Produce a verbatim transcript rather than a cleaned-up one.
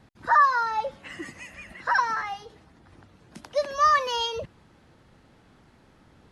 Hi. Hi. Good morning.